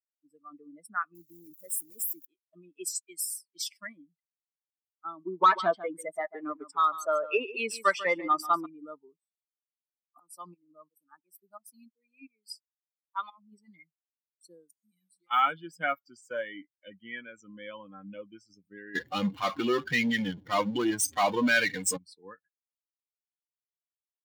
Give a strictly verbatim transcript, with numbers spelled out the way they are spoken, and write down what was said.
things are going to do. And it's not me being pessimistic. I mean, it's it's it's trend. Um, we watch how things have happened over time, so it is frustrating on so many levels. On so many levels, and I guess we're going to see in three years how long he's in there. So, I just have to say, again, as a male, and I know this is a very unpopular opinion and probably is problematic in some sort,